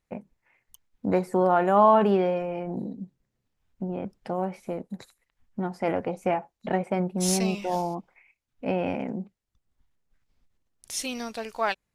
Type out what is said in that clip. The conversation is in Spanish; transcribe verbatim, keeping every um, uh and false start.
de su dolor y de, y de todo ese, no sé, lo que sea, Sí, resentimiento. eh, sí, no, tal cual.